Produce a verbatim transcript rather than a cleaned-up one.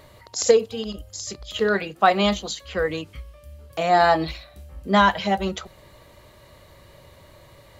safety, security, financial security, and not having to